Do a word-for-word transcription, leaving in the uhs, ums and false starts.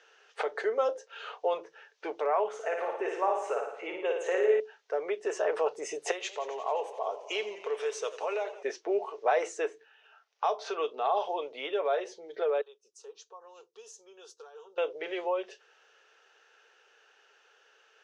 verkümmert und du brauchst einfach das Wasser in der Zelle, damit es einfach diese Zellspannung aufbaut. Eben Professor Pollack, das Buch weist es absolut nach und jeder weiß mittlerweile die Zellspannungen bis minus dreihundert Millivolt